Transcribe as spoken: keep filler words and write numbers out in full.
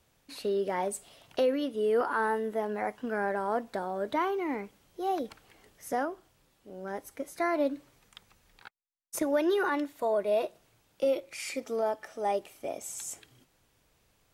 Show you guys a review on the American Girl doll doll diner. Yay! So let's get started. So when you unfold it, it should look like this.